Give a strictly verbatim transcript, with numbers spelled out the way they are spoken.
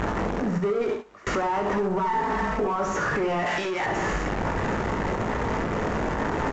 The Fred when was here? Yes.